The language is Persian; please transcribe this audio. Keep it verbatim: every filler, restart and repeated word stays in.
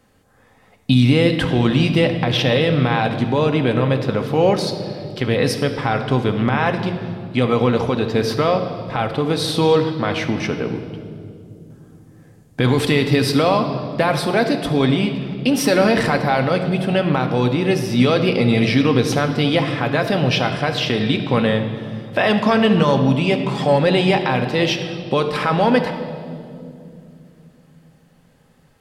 ایده تولید اشعه مرگباری به نام تلفورس که به اسم پرتو مرگ یا به قول خود تسلا پرتو صلح مشهور شده بود. به گفته تسلا در صورت تولید این سلاح خطرناک میتونه مقادیر زیادی انرژی رو به سمت یه هدف مشخص شلیک کنه و امکان نابودی کامل یه ارتش با تمام ت...